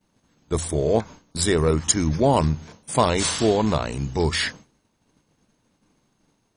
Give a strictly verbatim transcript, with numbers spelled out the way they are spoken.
The four zero two one five four nine Bush.